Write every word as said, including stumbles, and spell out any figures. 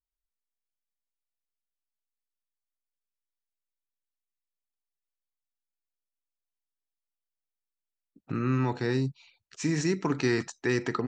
Mm, ok. Sí, sí, porque te, te